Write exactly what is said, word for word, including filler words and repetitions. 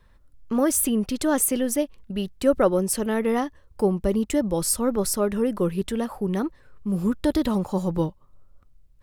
মই চিন্তিত আছিলো যে বিত্তীয় প্ৰবঞ্চনাৰ দ্বাৰা কোম্পানীটোৱে বছৰ বছৰ ধৰি গঢ়ি তোলা সুনাম মুহূৰ্ততে ধ্বংস হ'ব।